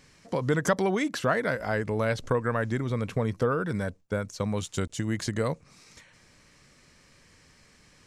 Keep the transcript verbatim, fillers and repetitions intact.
Well, it's been a couple of weeks, right? I, I the last program I did was on the twenty-third, and that that's almost uh, two weeks ago.